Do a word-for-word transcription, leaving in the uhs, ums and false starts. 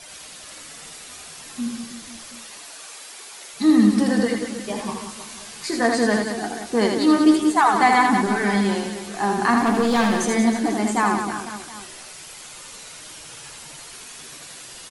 嗯，对对对，也好。是的，是的，是的，对，因为毕竟下午大家很多人也，嗯，安排不一样，有些人的课在下午嘛。